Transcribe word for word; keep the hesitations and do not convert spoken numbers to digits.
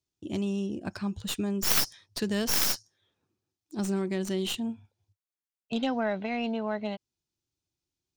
any accomplishments to this as an organization? You know, we're a very new organization.